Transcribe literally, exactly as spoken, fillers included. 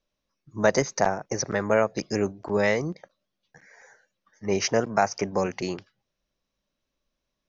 Batista is a member of the Uruguayan national basketball team.